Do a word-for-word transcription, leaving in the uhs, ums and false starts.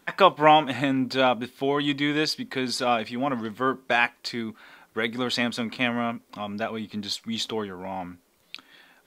back up ROM, and uh, before you do this, because uh, if you want to revert back to regular Samsung camera, um, that way you can just restore your ROM.